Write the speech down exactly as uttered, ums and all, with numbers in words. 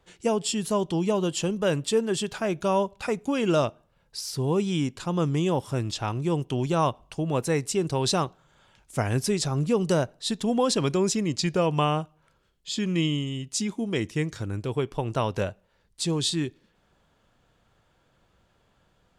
要制造毒药的成本真的是太高太贵了，所以他们没有很常用毒药涂抹在箭头上，反而最常用的是涂抹什么东西，你知道吗？是你几乎每天可能都会碰到的，就是